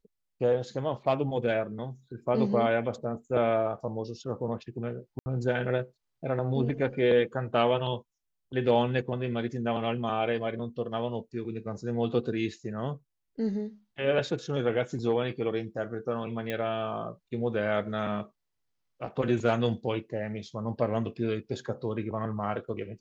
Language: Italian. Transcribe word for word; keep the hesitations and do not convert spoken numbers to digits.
che si chiama Fado moderno. Il fado Mhm. qua è abbastanza famoso, se lo conosci come, come genere. Era una musica Mm. che cantavano le donne quando i mariti andavano al mare, i mariti non tornavano più, quindi canzoni molto tristi, no? Mhm. E adesso ci sono i ragazzi giovani che lo reinterpretano in maniera più moderna, attualizzando un po' i temi, insomma, non parlando più dei pescatori che vanno al mare, che ovviamente